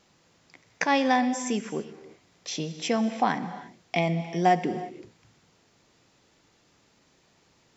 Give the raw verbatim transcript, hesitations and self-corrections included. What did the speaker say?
Kai Lan Seafood, Chee Cheong Fun and Laddu